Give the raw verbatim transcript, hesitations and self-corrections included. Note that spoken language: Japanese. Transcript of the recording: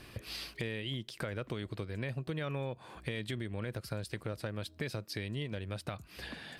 えー、いい機会だということでね、本当にあの、えー、準備もねたくさんしてくださいまして、撮影になりました。